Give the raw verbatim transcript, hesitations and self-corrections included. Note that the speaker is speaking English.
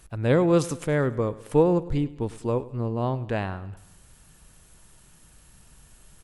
And there was the ferry boat full of people floating along down.